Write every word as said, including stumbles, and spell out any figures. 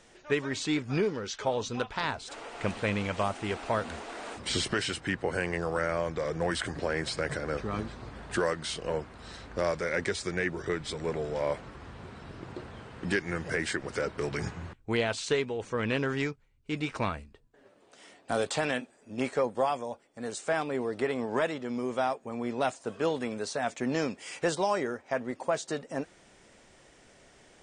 They've received numerous calls in the past complaining about the apartment. Suspicious people hanging around, uh, noise complaints, that kind of... Drugs? Drugs. Oh, uh, the, I guess the neighborhood's a little uh, getting impatient with that building. We asked Sable for an interview. He declined. Now, the tenant, Nico Bravo, and his family were getting ready to move out when we left the building this afternoon. His lawyer had requested an